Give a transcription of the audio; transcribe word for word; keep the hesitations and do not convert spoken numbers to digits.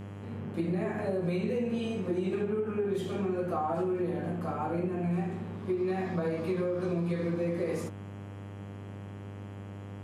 പിന്നെ മെയിൻ എനിക്ക് ഈ വലിയതിലോട്ടുള്ളൊരു ഇഷ്ടം വന്നത് കാറ് വഴിയാണ്. കാറിൽ നിന്ന് അങ്ങനെ പിന്നെ ബൈക്കിലോട്ട് നോക്കിയപ്പോഴത്തേക്ക്